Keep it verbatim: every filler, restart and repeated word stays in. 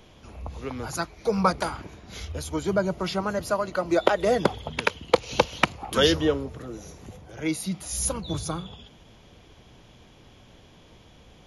Asa combattant. Est-ce que je vais prochainement ne pas dire Aden? Voyez bien mon président. Réussite cent pour cent.